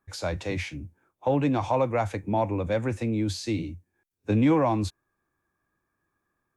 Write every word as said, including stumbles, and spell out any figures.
excitation, holding a holographic model of everything you see. The neurons